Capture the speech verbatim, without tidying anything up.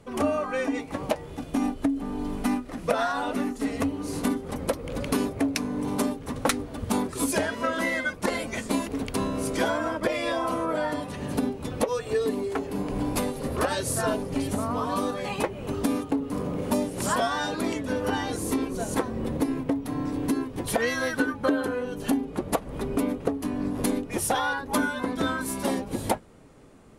Worry about the things, 'cause every little thing is gonna be alright. Oh yeah, yeah. Rise up this morning, smile with the rising sun. Three little birds beside one doorstep.